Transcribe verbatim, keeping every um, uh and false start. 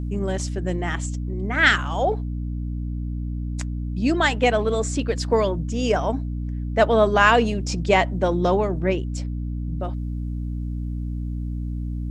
list for the nest now, you might get a little secret squirrel deal that will allow you to get the lower rate